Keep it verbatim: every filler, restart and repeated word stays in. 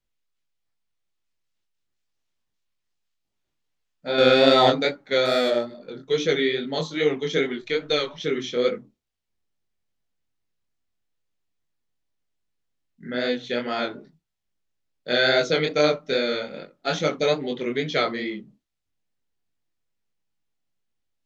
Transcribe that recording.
آه عندك آه الكشري المصري والكشري بالكبدة والكشري بالشاورما. ماشي يا معلم. آه أسامي تلات آه أشهر تلات مطربين شعبيين.